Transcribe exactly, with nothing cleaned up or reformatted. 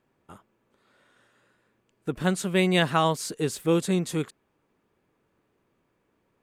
The Pennsylvania House is voting to